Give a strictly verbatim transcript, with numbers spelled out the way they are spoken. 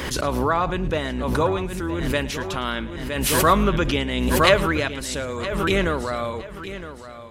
of Rob and Ben of going through Adventure Time from the beginning, every episode, in a row.